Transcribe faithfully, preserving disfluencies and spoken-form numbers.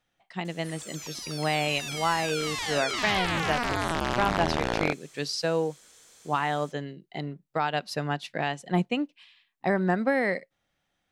kind of in this interesting way in Hawaii through our friends at this Ram Dass retreat, which was so wild and and brought up so much for us. And I think I remember